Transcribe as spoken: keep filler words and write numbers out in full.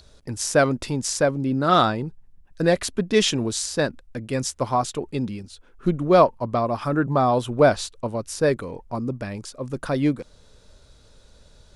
In seventeen seventy-nine, an expedition was sent against the hostile Indians who dwelt about a hundred miles west of Otsego on the banks of the Cayuga.